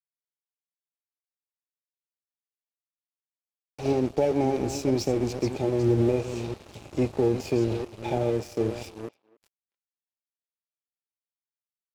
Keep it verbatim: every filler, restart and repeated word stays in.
And White Mountain seems like it's becoming the myth equal to Paris of